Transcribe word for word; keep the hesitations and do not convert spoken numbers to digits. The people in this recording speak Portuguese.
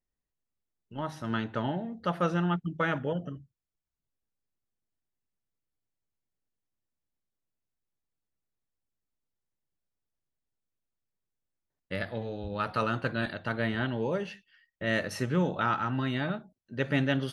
Nossa, mas então tá fazendo uma campanha boa, tá? É, o Atalanta ganha- tá ganhando hoje. É, você viu? A- amanhã, dependendo dos